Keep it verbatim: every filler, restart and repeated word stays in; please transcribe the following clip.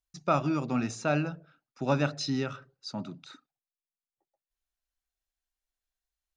disparurent dans les salles pour avertir, sans doute.